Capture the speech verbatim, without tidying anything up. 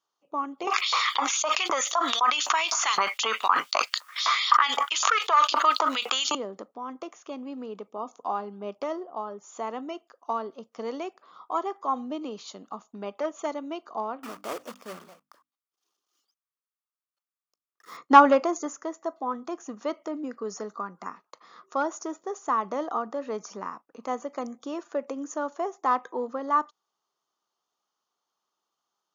Pontic, and second is the modified sanitary Pontic. And if we talk about the material, the Pontics can be made up of all metal, all ceramic, all acrylic, or a combination of metal ceramic or metal acrylic. Now let us discuss the Pontics with the mucosal contact. First is the saddle or the ridge lap. It has a concave fitting surface that overlaps